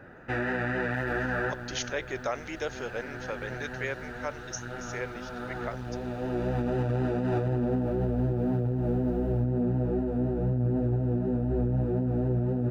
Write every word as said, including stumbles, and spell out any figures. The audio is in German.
Ob die Strecke dann wieder für Rennen verwendet werden kann, ist bisher nicht bekannt.